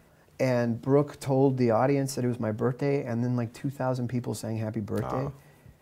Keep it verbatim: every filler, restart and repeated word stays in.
And Brooke told the audience that it was my birthday, and then like two thousand people sang happy birthday. Oh.